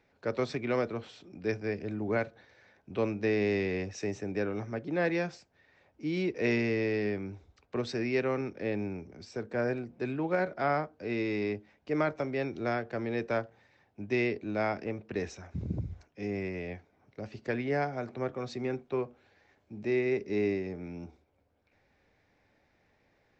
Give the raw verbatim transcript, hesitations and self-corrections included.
catorce kilómetros desde el lugar donde se incendiaron las maquinarias y eh, procedieron en cerca del, del lugar a eh, quemar también la camioneta de la empresa. Eh, la Fiscalía, al tomar conocimiento de, eh,